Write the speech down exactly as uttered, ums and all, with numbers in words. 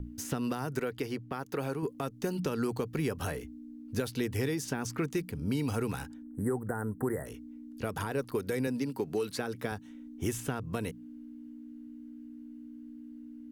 संवाद र केही पात्रहरू अत्यन्त लोकप्रिय भए, जसले धेरै सांस्कृतिक मिमहरूमा योगदान पुर्याए र भारतको दैनन्दिनको बोलचालका हिस्सा बने।